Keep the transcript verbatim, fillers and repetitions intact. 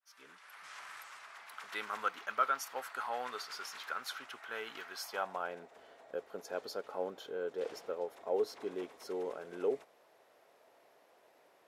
In dem haben wir die Ember Guns draufgehauen. Das ist jetzt nicht ganz Free-to-Play. Ihr wisst ja, mein äh, Prinz Herpes Account, äh, der ist darauf ausgelegt, so ein Low